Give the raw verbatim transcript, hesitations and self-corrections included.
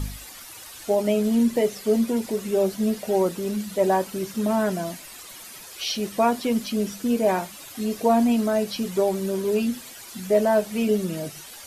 Pomenim pe Sfântul Cuvios Nicodim de la Tismana și facem cinstirea icoanei Maicii Domnului de la Vilnius.